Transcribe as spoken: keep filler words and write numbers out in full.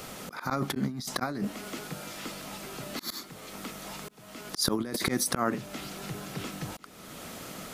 how to install it. So let's get started.